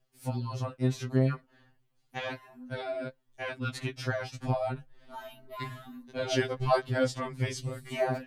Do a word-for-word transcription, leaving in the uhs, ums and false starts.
Follow us on Instagram at, uh, at Let's Get Trashed Pod. And uh, share the podcast on Facebook. Yeah.